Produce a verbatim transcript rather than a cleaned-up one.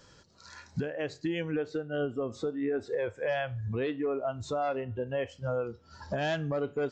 The esteemed listeners of Sirius F M, Radio Al Ansar International and Markaz